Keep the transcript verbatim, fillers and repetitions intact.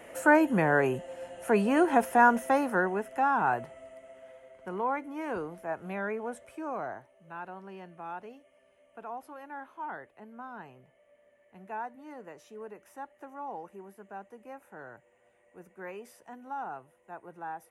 afraid, Mary, for you have found favor with God. The Lord knew that Mary was pure, not only in body, but also in her heart and mind. And God knew that she would accept the role he was about to give her, with grace and love that would last